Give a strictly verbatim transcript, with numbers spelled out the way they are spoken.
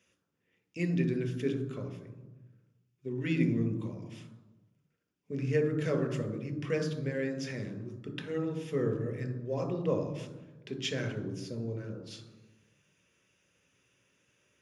ended in a fit of coughing, the reading room cough. When he had recovered from it, he pressed Marian's hand with paternal fervor and waddled off to chatter with someone else.